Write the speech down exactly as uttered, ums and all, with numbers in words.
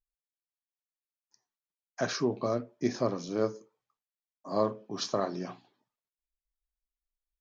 Acuɣer i terziḍ ɣer Ustṛalya?